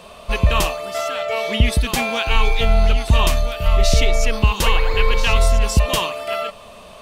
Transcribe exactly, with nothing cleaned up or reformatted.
the dark. We used to do it out in the park. This shit's in my heart, never dousing a spark.